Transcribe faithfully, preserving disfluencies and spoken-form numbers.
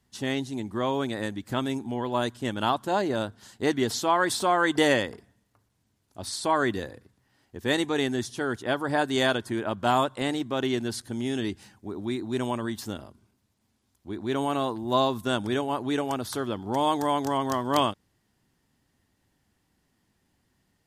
changing and growing and becoming more like Him. And I'll tell you, it'd be a sorry, sorry day, a sorry day, if anybody in this church ever had the attitude about anybody in this community, we, we, we don't want to reach them. We, we don't want to love them. We don't want, we don't want to serve them. Wrong, wrong, wrong, wrong, wrong.